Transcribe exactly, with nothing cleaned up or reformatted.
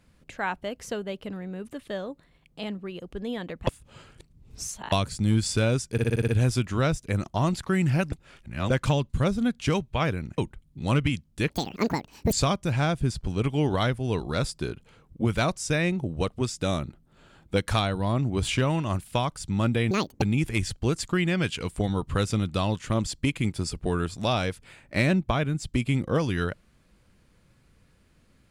traffic so they can remove the fill and reopen the underpass. Fox News says it, it has addressed an on-screen headline that called President Joe Biden, quote, wannabe dictator, unquote, who sought to have his political rival arrested without saying what was done. The chyron was shown on Fox Monday night beneath a split-screen image of former President Donald Trump speaking to supporters live and Biden speaking earlier